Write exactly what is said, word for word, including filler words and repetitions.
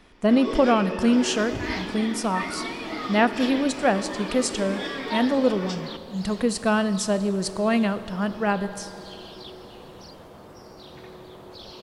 Then he put on a clean shirt and clean socks, and after he was dressed, he kissed her and the little one, and took his gun and said he was going out to hunt rabbits.